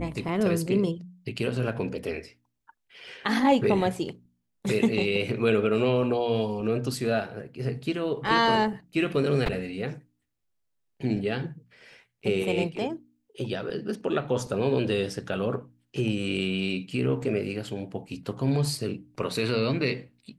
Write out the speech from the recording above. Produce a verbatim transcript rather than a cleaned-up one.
Ah, Te- claro, ¿Sabes qué? dime. Te quiero hacer la competencia. Ay, ¿cómo Pe- así? pe- eh, bueno, pero no, no, no en tu ciudad. O sea, quiero, quiero, pon- Ah, quiero poner una heladería, ¿ya? Eh, excelente. que- y ya ves, ves por la costa, ¿no? Donde hace calor. Y quiero que me digas un poquito cómo es el proceso de dónde.